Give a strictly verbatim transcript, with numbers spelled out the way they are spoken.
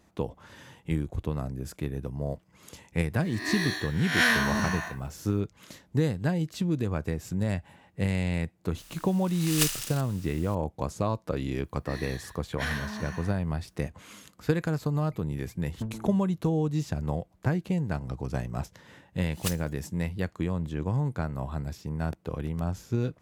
ということなんですけれども、えー、だいいちぶとにぶと分かれてます。でだいいちぶではですね、えー、っと引きこもり ユーエックス ラウンジへようこそということで少しお話がございまして、それからその後にですね引きこもり当事者の体験談がございます。えー、これがですね約よんじゅうごふんかんのお話になっております。